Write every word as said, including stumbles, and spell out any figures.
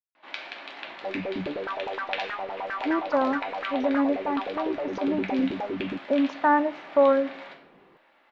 Utah is a manufacturing facility in Spanish Fork.